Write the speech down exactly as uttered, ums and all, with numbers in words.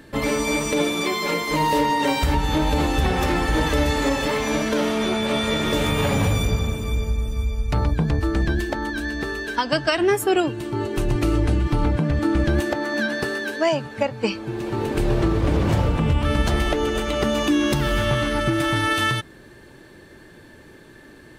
अगं कर ना सुरू. वय करते.